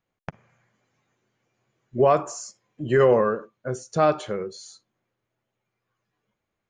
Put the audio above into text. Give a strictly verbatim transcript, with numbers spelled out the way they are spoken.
What's your status?